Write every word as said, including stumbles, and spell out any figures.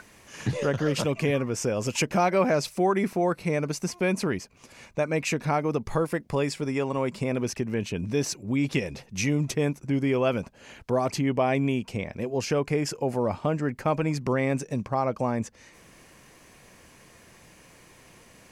recreational cannabis sales. And Chicago has forty-four cannabis dispensaries. That makes Chicago the perfect place for the Illinois Cannabis Convention this weekend, June tenth through the eleventh. Brought to you by NECANN. It will showcase over one hundred companies, brands, and product lines